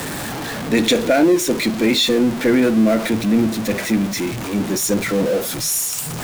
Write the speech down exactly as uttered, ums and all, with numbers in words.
The Japanese occupation period marked limited activity in the central office.